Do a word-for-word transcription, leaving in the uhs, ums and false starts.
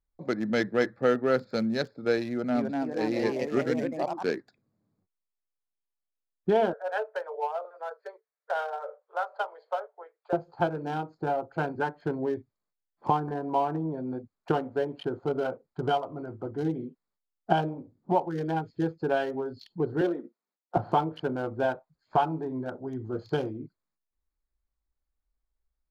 But you made great progress, and yesterday you announced, you announced a, a drilling update. Yeah, it has been a while, and I think uh, last time we spoke, we just had announced our transaction with Highman Mining and the joint venture for the development of Bougouni. And what we announced yesterday was, was really a function of that funding that we've received.